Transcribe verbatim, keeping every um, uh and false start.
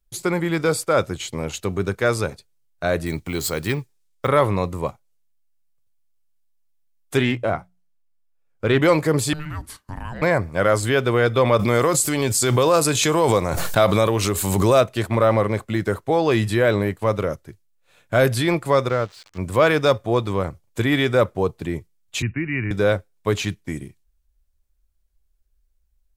установили достаточно, чтобы доказать. один плюс один равно два. три А. Ребенком Сибирь, разведывая дом одной родственницы, была зачарована, обнаружив в гладких мраморных плитах пола идеальные квадраты. Один квадрат, два ряда по два, три ряда по три, четыре ряда по четыре.